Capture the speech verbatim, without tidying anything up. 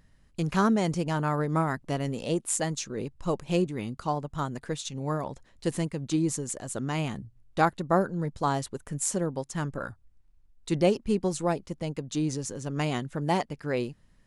In commenting on our remark that in the eighth century Pope Hadrian called upon the Christian world to think of Jesus as a man, Doctor Barton replies with considerable temper, "To date people's right to think of Jesus as a man from that decree